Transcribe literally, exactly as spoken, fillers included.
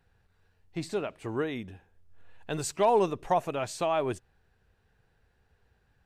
He stood up to read, and the scroll of the prophet Isaiah was